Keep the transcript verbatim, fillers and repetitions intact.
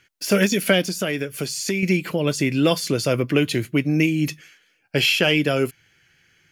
So is it fair to say that for C D quality lossless over Bluetooth, we'd need a shade over